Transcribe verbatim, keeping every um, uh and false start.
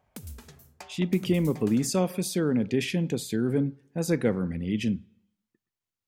She became a police officer in addition to serving as a government agent.